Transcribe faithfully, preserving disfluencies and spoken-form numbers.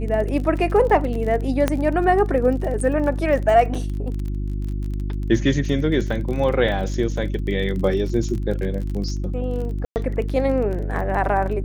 contabilidad. ¿Y por qué contabilidad? Y yo, señor, no me haga preguntas, solo no quiero estar aquí. Es que sí siento que están como reacios a que te vayas de su carrera justo. Sí, como que te quieren agarrar